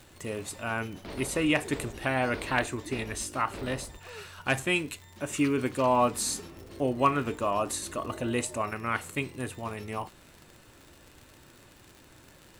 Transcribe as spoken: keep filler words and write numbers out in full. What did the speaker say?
Um, you say you have to compare a casualty and a staff list. I think a few of the guards, or one of the guards, has got like a list on him, and I think there's one in the office.